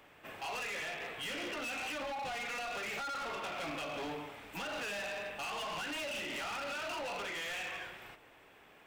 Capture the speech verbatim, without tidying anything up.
ಅವರಿಗೆ ಎಂಟು ಲಕ್ಷ ರೂಪಾಯಿಗಳ ಪರಿಹಾರ ಕೊಡ್ತಕ್ಕಂಥದ್ದು. ಮತ್ತೆ ಆ ಮನೆಯಲ್ಲಿ ಯಾರಿಗಾದ್ರೂ ಒಬ್ಬರಿಗೆ